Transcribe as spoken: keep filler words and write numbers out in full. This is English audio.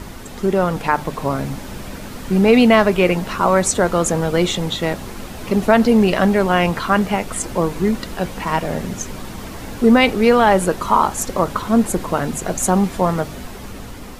Pluto and Capricorn. You may be navigating power struggles in relationship, confronting the underlying context or root of patterns. We might realize the cost or consequence of some form of